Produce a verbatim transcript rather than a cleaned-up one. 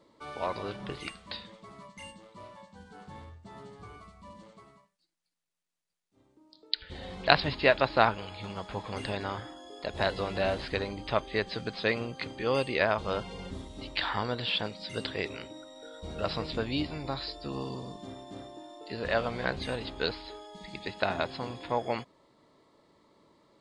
وعرض البريد. Lass mich dir etwas sagen, junger Pokémon-Trainer. Der Person, der es gelingt, die Top vier zu bezwingen, gebühre die Ehre, die Karmelische zu betreten. Du hast uns bewiesen, dass du diese Ehre mehr als würdig bist. Begib dich daher zum Forum